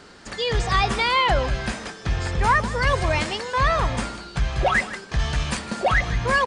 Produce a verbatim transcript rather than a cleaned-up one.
Excuse, I know! Start programming mode! Pro